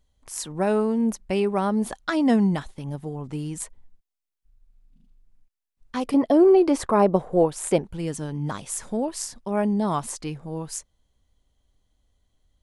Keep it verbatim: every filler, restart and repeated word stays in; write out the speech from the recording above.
Roans, Bayrams, I know nothing of all these. I can only describe a horse simply as a nice horse or a nasty horse.